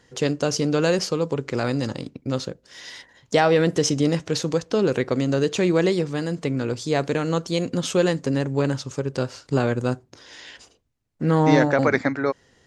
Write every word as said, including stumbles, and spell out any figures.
ochenta, cien dólares solo porque la venden ahí. No sé. Ya obviamente si tienes presupuesto, les recomiendo. De hecho, igual ellos venden tecnología, pero no tienen, no suelen tener buenas ofertas, la verdad. Sí, acá, por No. ejemplo.